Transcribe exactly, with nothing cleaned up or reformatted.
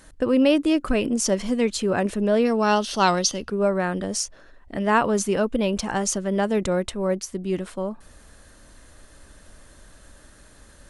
But we made the acquaintance of hitherto unfamiliar wild flowers that grew around us, and that was the opening to us of another door towards the beautiful.